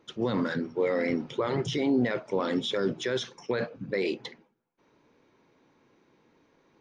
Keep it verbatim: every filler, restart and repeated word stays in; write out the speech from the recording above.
Women wearing plunging necklines are just clickbait.